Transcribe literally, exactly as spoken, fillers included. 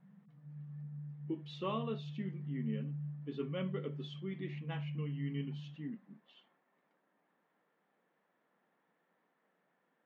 Uppsala Student Union is a member of the Swedish National Union of Students.